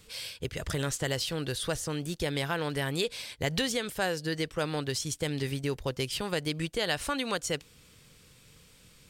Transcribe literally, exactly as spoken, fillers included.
Et puis après l'installation de soixante-dix caméras l'an dernier, la deuxième phase de déploiement de systèmes de vidéoprotection va débuter à la fin du mois de septembre.